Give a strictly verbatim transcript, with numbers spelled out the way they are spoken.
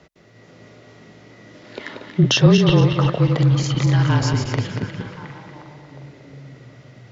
Джоджо какой-то не сильно развитый.